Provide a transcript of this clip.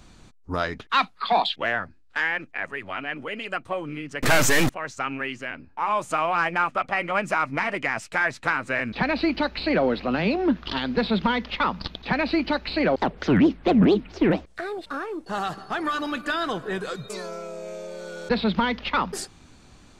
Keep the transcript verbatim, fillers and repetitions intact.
Right. Of course we're. And everyone and Winnie the Pooh needs a cousin for some reason. Also, I know the penguins of Madagascar's cousin. Tennessee Tuxedo is the name, and this is my chum, Tennessee Tuxedo. I'm I'm uh, I'm Ronald McDonald. And, uh, this is my chum.